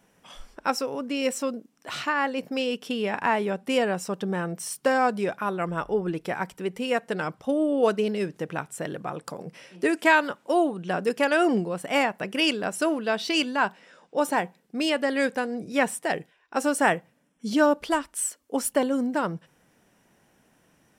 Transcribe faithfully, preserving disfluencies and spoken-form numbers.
Alltså, och det är så härligt med IKEA är ju att deras sortiment stödjer alla de här olika aktiviteterna på din uteplats eller balkong. Du kan odla, du kan umgås, äta, grilla, sola, chilla och så här, med eller utan gäster. Alltså så här, gör plats och ställ undan.